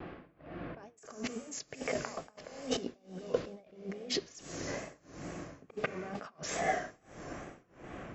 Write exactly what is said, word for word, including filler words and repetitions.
Price continued to speak out after he enrolled in an English diploma course.